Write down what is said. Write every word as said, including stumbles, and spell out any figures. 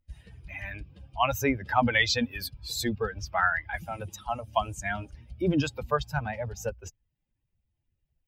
And honestly, the combination is super inspiring. I found a ton of fun sounds, even just the first time I ever set this